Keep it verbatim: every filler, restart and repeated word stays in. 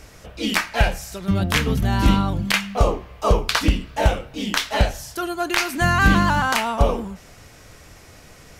E S. Talking about doodles now. D O O D L E S. Talking about doodles now.